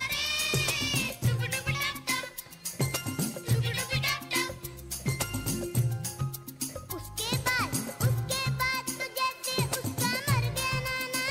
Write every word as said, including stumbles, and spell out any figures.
उसके बाद उसके बाद तो जैसे उसका मर गया नाना